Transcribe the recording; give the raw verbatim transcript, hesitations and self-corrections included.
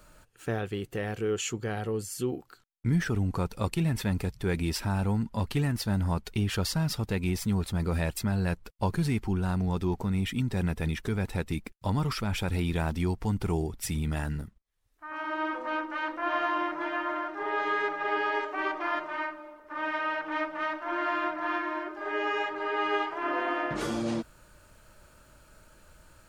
felvételről sugározzuk. Műsorunkat a kilencvenkettő egész három, a kilencvenhat és a száz hat egész nyolc megahertz mellett a középhullámú adókon és interneten is követhetik a marosvásárhelyi rádió pont ro címen.